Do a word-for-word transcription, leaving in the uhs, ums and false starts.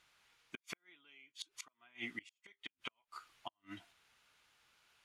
The ferry leaves from a restricted dock on